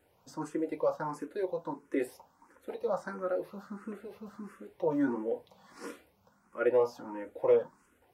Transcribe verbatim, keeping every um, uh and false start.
そうしてみてくださいませということです。それではさよなら、ふふふふふふふというのも、あれなんですよね、これ。